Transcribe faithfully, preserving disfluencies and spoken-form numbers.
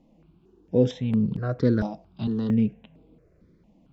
Osim, Nutella, and Laneige.